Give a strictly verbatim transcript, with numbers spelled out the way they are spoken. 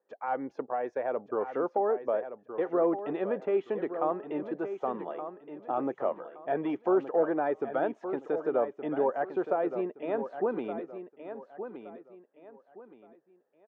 I'm surprised they had a brochure for it, but it wrote, an invitation to come into the sunlight on the cover. And the first organized events consisted of indoor exercising and swimming.